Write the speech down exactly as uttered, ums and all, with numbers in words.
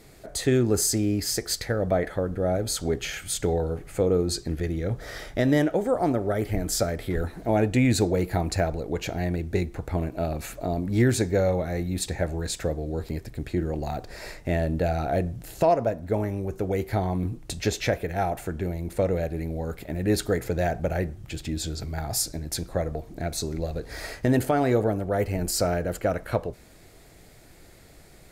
Two LaCie six terabyte hard drives, which store photos and video. And then over on the right-hand side here, oh, I do use a Wacom tablet, which I am a big proponent of. Um, years ago, I used to have wrist trouble working at the computer a lot, and uh, I'd thought about going with the Wacom to just check it out for doing photo editing work, and it is great for that, but I just use it as a mouse, and it's incredible. Absolutely love it. And then finally, over on the right-hand side, I've got a couple